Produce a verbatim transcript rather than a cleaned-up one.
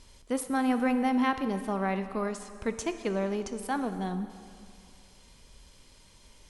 This money will bring them happiness all right, of course, particularly to some of them.